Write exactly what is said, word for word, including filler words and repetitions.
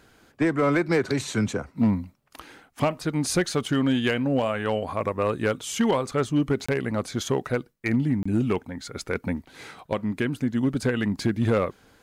Det er blevet lidt mere trist, synes jeg. Mm. Frem til den seksogtyvende januar i år har der været i alt syvoghalvtreds udbetalinger til såkaldt endelig nedlukningserstatning. Og den gennemsnitlige udbetaling til de her